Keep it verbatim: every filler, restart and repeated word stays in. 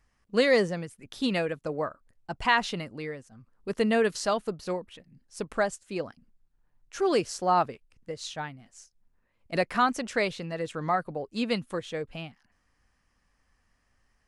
Lyrism is the keynote of the work, a passionate lyrism with a note of self-absorption, suppressed feeling. Truly Slavic, this shyness, and a concentration that is remarkable even for Chopin.